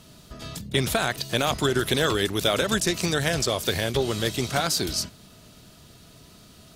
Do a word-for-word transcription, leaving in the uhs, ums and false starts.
In fact, an operator can aerate without ever taking their hands off the handle when making passes.